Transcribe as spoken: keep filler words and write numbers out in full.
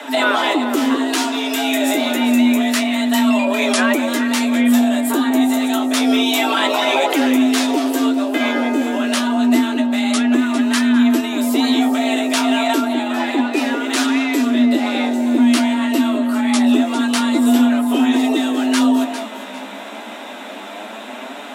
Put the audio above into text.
They want I know these niggas hate these niggas and that what we not getting niggas to the top. They just gon' beat me and my nigga. They won't fuck away with me when I was down the bad. When I was not even niggas shit, you better go get out your way. You know I ain't with the dance. I never crash. Live my life to the full. You never know it.